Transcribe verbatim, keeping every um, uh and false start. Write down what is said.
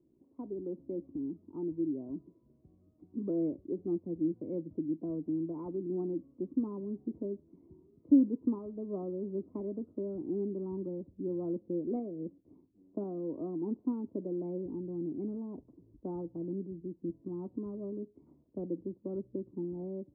probably a little section on the video, but it's gonna take me forever to get those in. But I really wanted the small ones because, two, the smaller the rollers, the tighter the curl, and the longer your roller set lasts. So um, I'm trying to delay on doing the interlock. So I was like, let me just do some small, small rollers so that this roller set can last